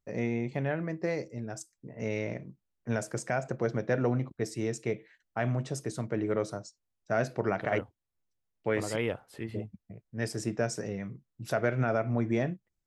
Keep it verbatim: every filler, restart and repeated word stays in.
Eh, generalmente en las, eh, en las cascadas te puedes meter, lo único que sí es que hay muchas que son peligrosas, ¿sabes? Por la caída. Claro, por la Pues sí, caída, sí, sí. eh, necesitas eh, saber nadar muy bien